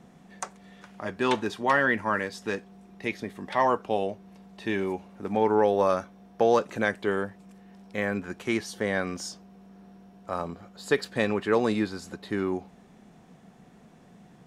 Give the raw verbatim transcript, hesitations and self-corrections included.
I build this wiring harness that takes me from power pole to the Motorola bullet connector and the case fans um, six pin, which it only uses the two